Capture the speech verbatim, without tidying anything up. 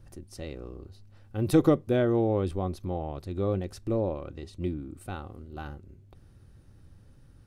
battered sails, and took up their oars once more to go and explore this new-found land.